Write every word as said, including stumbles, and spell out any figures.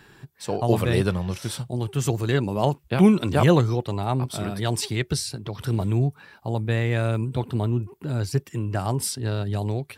Zo allebei, overleden ondertussen. Ondertussen overleden, maar wel ja. toen een ja. hele grote naam. Uh, Jan Schepens, dokter Manu. Allebei, uh, dokter Manu uh, zit in Daans, uh, Jan ook.